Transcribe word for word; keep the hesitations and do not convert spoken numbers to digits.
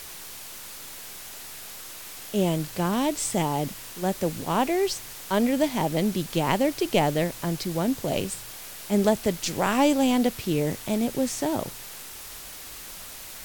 And God said, let the waters under the heaven be gathered together unto one place, and let the dry land appear, and it was so.